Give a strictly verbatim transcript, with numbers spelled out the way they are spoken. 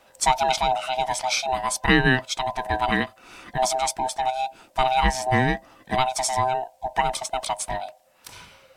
Co ty myšlenky, všichni to slyšíme na zprávách, čteme to v novinách a myslím, že spousta lidí ten výraz zná a navíc se za ním úplně přesně představí.